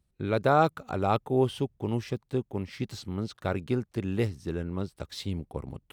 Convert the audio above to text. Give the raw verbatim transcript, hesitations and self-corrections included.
لداخ علاقہٕ اوسُکھ کنۄہ شیتھ تہٕ کنُشیٖتھ منٛز کرگل تہٕ لیہہ ضِلعن منٛز تقسیٖم کوٚرمُت۔